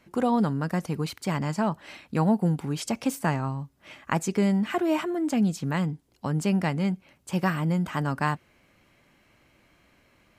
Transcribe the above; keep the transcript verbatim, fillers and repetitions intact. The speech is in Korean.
부끄러운 엄마가 되고 싶지 않아서 영어 공부 시작했어요. 아직은 하루에 한 문장이지만 언젠가는 제가 아는 단어가